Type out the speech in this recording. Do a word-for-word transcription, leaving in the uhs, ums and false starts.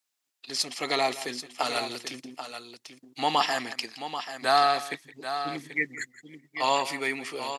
لسه متفرج على الفيلم على التلفزيون على التلفزيون ماما هعمل كده ماما هعمل ده فيلم ده فيلم جدا اه في بيومي فؤاد